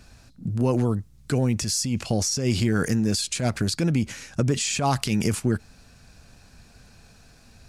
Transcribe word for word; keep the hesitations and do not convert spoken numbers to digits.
what we're going to see Paul say here in this chapter is going to be a bit shocking if we're